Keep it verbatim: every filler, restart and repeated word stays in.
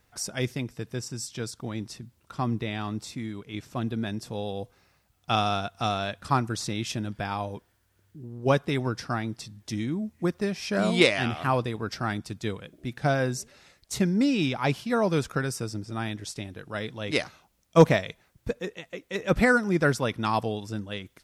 I think that this is just going to come down to a fundamental uh, uh, conversation about what they were trying to do with this show yeah. and how they were trying to do it. Because to me, I hear all those criticisms and I understand it, right? Like, yeah. okay, apparently there's like novels and like